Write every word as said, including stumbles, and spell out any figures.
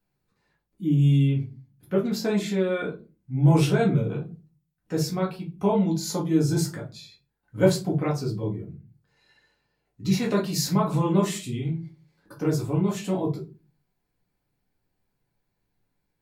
I w pewnym sensie możemy te smaki pomóc sobie zyskać we współpracy z Bogiem. Dzisiaj taki smak wolności, który jest wolnością od